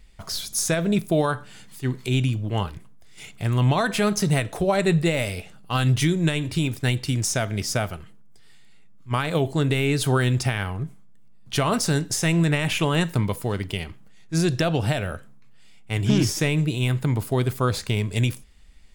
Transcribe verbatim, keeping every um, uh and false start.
seventy-four through eighty-one. And Lamar Johnson had quite a day on June nineteenth, nineteen seventy-seven. My Oakland A's were in town. Johnson sang the national anthem before the game. This is a doubleheader. And he hmm. sang the anthem before the first game. And he